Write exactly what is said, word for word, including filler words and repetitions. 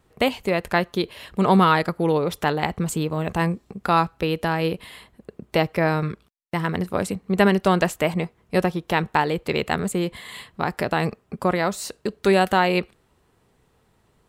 tehty, että kaikki mun oma aika kuluu just tälleen, että mä siivoin jotain kaappia tai tiedätkö, tähän mä nyt voisin, mitä mä nyt oon tässä tehnyt, jotakin kämppään liittyviä tämmöisiä, vaikka jotain korjausjuttuja tai